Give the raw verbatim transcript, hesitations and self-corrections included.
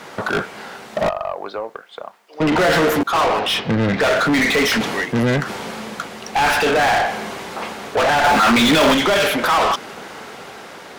uh, was over. So when you graduated from college, mm-hmm. you got a communication degree. Mm-hmm. After that, what happened? I mean, you know, when you graduate from college,